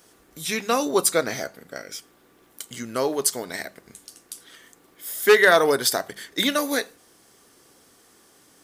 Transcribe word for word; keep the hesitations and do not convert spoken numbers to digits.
you know what's going to happen, guys. You know what's going to happen. Figure out a way to stop it. You know what?